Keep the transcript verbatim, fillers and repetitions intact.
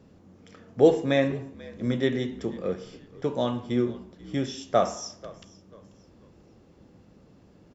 Both men immediately took a took on huge tasks